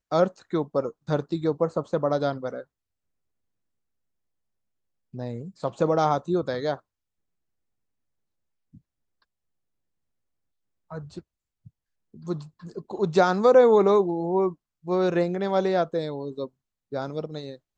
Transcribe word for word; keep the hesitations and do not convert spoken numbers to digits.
अर्थ के ऊपर, धरती के ऊपर सबसे बड़ा जानवर है। नहीं, सबसे बड़ा हाथी होता है क्या? आज वो ज- वो जानवर है वो लोग, वो वो रेंगने वाले आते हैं वो सब, जानवर नहीं है।